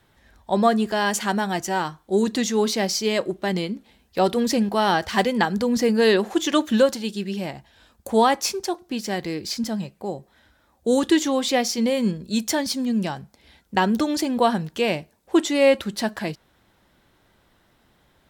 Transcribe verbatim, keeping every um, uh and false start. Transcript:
어머니가 사망하자 오우투 주오샤 씨의 오빠는 여동생과 다른 남동생을 호주로 불러들이기 위해 고아 친척 비자를 신청했고 오우투 주오샤 씨는 이천십육 년 남동생과 함께 호주에 도착할